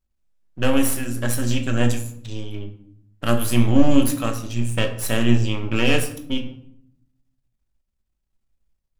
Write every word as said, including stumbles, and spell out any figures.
dão esses, essas dicas, né, de, de traduzir música, assistir fe- séries em inglês e